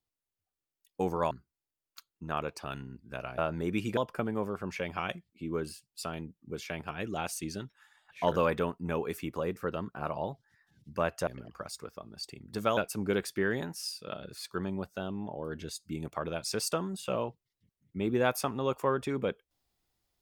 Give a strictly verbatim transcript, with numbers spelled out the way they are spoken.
overall, not a ton that I. Uh, maybe he got up coming over from Shanghai. He was signed with Shanghai last season, sure. although I don't know if he played for them at all. But uh, I'm impressed with on this team. Developed some good experience, uh, scrimming with them or just being a part of that system. So maybe that's something to look forward to. But